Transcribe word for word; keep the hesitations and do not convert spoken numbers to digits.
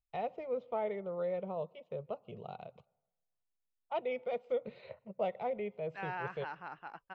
As he was fighting the Red Hulk, he said, Bucky lied. I need that. Su- like I need that super.